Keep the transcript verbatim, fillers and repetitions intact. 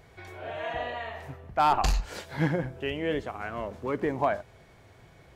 大家好，学音乐的小孩哦，不会变坏。